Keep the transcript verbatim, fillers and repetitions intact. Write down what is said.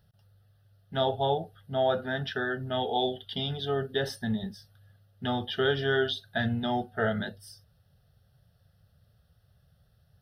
No hope, no adventure, no old kings or destinies, no treasures and no pyramids.